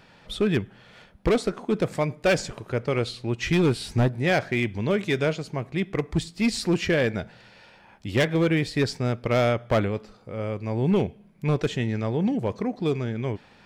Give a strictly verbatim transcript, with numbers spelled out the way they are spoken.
обсудим просто какую-то фантастику, которая случилась на днях, и многие даже смогли пропустить случайно. Я говорю, естественно, про полет э, на Луну. Ну, точнее, не на Луну, вокруг Луны. Ну,